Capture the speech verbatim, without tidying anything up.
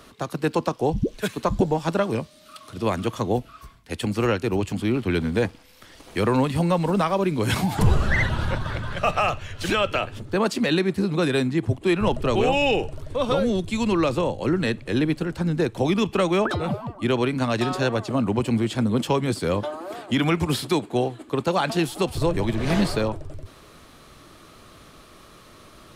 그때 또 닦고 또 닦고 뭐 하더라고요. 그래도 만족하고 대청소를 할 때 로봇 청소기를 돌렸는데 열어놓은 현관문으로 나가버린 거예요. 집 나갔다. 때마침 엘리베이터에서 누가 내렸는지 복도에는 없더라고요. 오! 너무 웃기고 놀라서 얼른 에, 엘리베이터를 탔는데 거기도 없더라고요. 잃어버린 강아지는 찾아봤지만 로봇 청소기 찾는 건 처음이었어요. 이름을 부를 수도 없고 그렇다고 안 찾을 수도 없어서 여기저기 헤맸어요.